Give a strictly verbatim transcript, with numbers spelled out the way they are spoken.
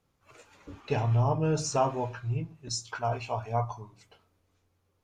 Der Name Savognin ist gleicher Herkunft.